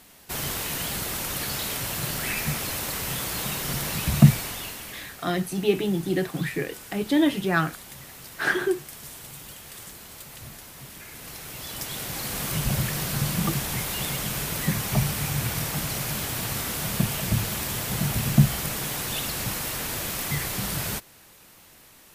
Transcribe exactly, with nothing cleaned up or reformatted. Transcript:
呃，级别比你低的同事，哎，真的是这样。